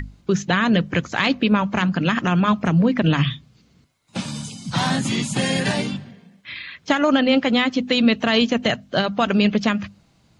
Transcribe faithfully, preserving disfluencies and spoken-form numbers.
ពុស្ដានៅព្រឹកស្អែកពីម៉ោង5កន្លះដល់ម៉ោង6កន្លះចាលោកនាងកញ្ញាជាទីមេត្រីចាព័ត៌មានប្រចាំ